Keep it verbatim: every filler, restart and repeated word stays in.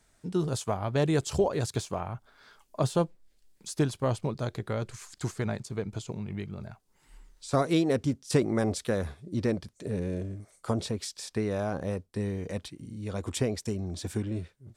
at svare. Hvad er det, jeg tror, jeg skal svare? Og så stille spørgsmål, der kan gøre, at du, du finder ind til, hvem personen i virkeligheden er. Så en af de ting, man skal i den øh, kontekst, det er, at, øh, at i rekrutteringsdelen selvfølgelig